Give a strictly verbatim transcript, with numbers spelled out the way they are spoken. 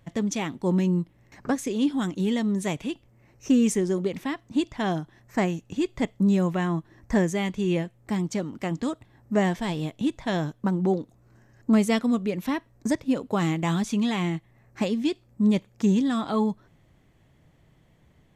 tâm trạng của mình. Bác sĩ Hoàng Ý Lâm giải thích, khi sử dụng biện pháp hít thở, phải hít thật nhiều vào, thở ra thì càng chậm càng tốt và phải hít thở bằng bụng. Ngoài ra có một biện pháp rất hiệu quả, đó chính là hãy viết nhật ký lo âu.